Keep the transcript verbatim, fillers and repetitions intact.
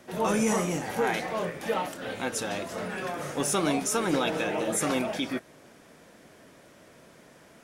Oh yeah, yeah. Right. That's right. Well, something, something like that then. Something to keep you.